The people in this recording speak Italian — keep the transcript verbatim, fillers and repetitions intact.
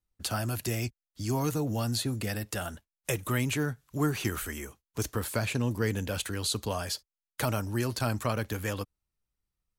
time of day, you're the ones who get it done. At Grainger, we're here for you with professional-grade industrial supplies. Count on real-time product availability.